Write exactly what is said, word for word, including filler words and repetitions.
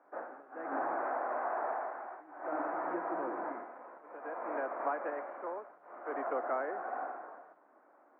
vier zu null. Unterdessen der zweite Eckstoß für die Türkei.